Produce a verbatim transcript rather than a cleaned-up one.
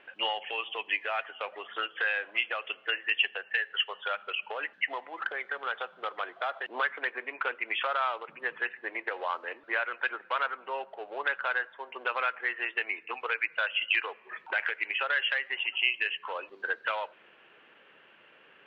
nu au fost obligate sau constrânse nici de autorități de cetățeni să-și construiască școli și mă bucur că intrăm în această normalitate. Numai să ne gândim că în Timișoara vorbim de trei sute de mii de oameni, iar în periurban avem două comune care sunt undeva la treizeci de mii, Dumbrăvița și Girocul. Dacă Timișoara are șaizeci și cinci de școli în rețeaua